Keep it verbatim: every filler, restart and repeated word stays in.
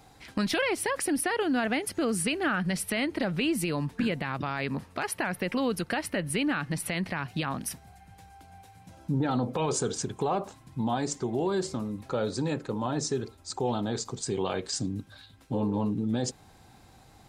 Un šoreiz sāksim sarunu ar Ventspils zinātnes centra Vizium piedāvājumu. Pastāstiet lūdzu, kas tad zinātnes centrā jauns? Jā, nu pavasaris ir klāt, maijs tuvojas, un kā jūs ziniet, ka maijs ir skolēnu ekskursija laiks, un, un, un mēs